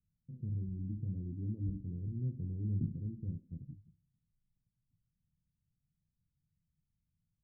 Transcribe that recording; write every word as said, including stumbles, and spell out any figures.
Se reivindican al idioma montenegrino como uno diferente al serbio.